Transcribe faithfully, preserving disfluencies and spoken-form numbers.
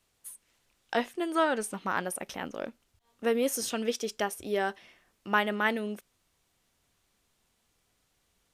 öffnen soll oder das nochmal anders erklären soll. Bei mir ist es schon wichtig, dass ihr meine Meinung